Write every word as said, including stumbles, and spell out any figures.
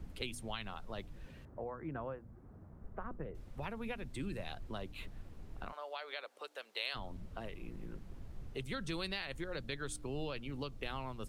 case, why not? Like, or, you know, it, stop it. Why do we got to do that? Like, I don't know why we got to put them down. I, if you're doing that, if you're at a bigger school and you look down on the